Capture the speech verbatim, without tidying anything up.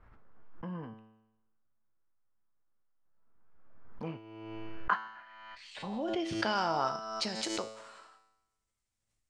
うん。うん。あ、そうですか。じゃあちょっと、